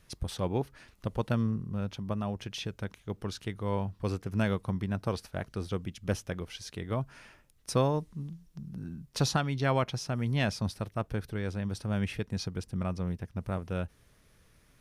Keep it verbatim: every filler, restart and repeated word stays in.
sposobów, to potem trzeba nauczyć się takiego polskiego pozytywnego kombinatorstwa, jak to zrobić bez tego wszystkiego, co czasami działa, czasami nie. Są startupy, w które ja zainwestowałem i świetnie sobie z tym radzą i tak naprawdę